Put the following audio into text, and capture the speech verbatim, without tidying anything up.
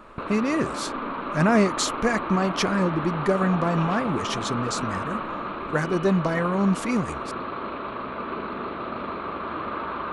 It is, and I expect my child to be governed by my wishes in this matter, rather than by her own feelings.